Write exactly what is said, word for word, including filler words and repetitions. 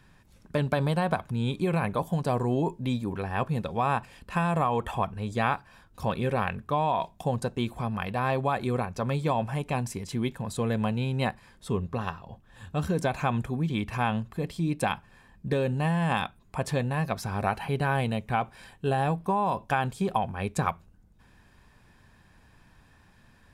เป็นไปไม่ได้แบบนี้อิหร่านก็คงจะรู้ดีอยู่แล้วเพียงแต่ว่าถ้าเราถอดนัยยะของอิหร่านก็คงจะตีความหมายได้ว่าอิหร่านจะไม่ยอมให้การเสียชีวิตของโซเลมานีเนี่ยสูญเปล่าก็คือจะทำทุกวิถีทางเพื่อที่จะเดินหน้าเผชิญหน้ากับสหรัฐให้ได้นะครับแล้วก็การที่ออกหมายจับ